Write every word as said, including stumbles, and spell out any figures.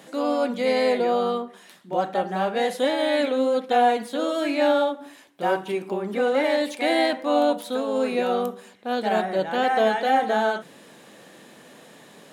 Congelho, bota na weselu tańcują, to ci kądzieleczkę popsują. Ta, ta, ta, ta, ta, ta.